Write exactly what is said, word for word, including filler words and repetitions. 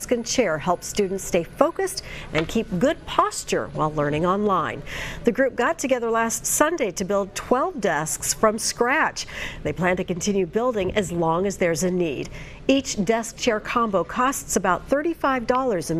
and chair helps students stay focused and keep good posture while learning online. The group got together last Sunday to build twelve desks from scratch. They plan to continue building as long as there's a need. Each desk chair combo costs about thirty-five dollars a